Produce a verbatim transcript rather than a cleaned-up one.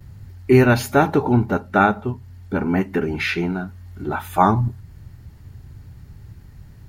Era stato contattato per mettere in scena "La Femme...